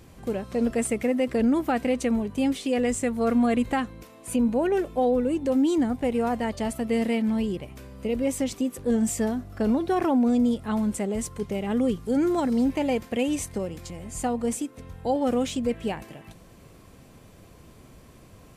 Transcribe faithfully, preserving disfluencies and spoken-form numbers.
cură, pentru că se crede că nu va trece mult timp și ele se vor mărita. Simbolul oului domină perioada aceasta de reînnoire. Trebuie să știți însă că nu doar românii au înțeles puterea lui. În mormintele preistorice s-au găsit ouă roșii de piatră.